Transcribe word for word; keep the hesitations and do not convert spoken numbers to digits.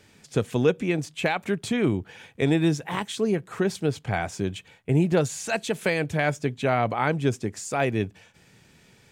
to Philippians chapter two, and it is actually a Christmas passage, and he does such a fantastic job. I'm just excited.